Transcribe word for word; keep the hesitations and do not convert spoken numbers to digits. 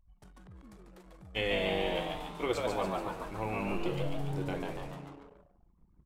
Eh, creo que se puede jugar más, mejor un multi.